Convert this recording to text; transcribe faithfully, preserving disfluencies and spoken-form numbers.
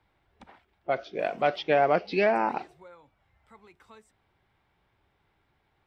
बच गया बच गया बच गया।